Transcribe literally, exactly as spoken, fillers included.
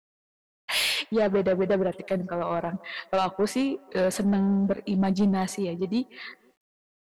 Ya beda-beda berarti kan kalau orang. Kalau aku sih, eee, seneng berimajinasi ya. Jadi